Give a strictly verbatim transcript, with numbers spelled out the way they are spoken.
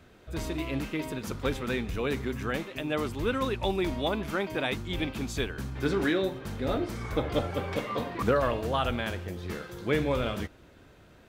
The city indicates that it's a place where they enjoy a good drink, and there was literally only one drink that I even considered. Is this a real gun? There are a lot of mannequins here, way more than I was expecting.